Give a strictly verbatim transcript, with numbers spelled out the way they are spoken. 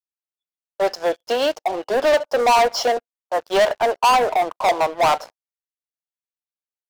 It wurdt tiid om dúdlik te meitsjen dat hjir in ein oan komme moat.